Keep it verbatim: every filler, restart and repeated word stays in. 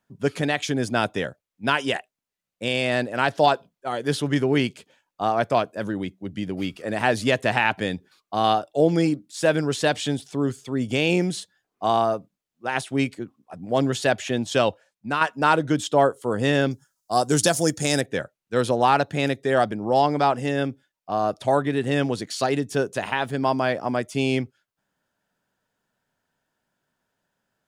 the connection is not there. Not yet. And and I thought, all right, this will be the week. Uh, I thought every week would be the week, and it has yet to happen. Uh, only seven receptions through three games. Uh, last week, one reception. So not, not a good start for him. Uh, there's definitely panic there. There's a lot of panic there. I've been wrong about him. Uh, targeted him, was excited to, to have him on my, on my team.